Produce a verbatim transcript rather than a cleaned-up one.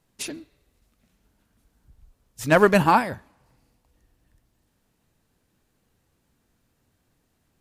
It's never been higher.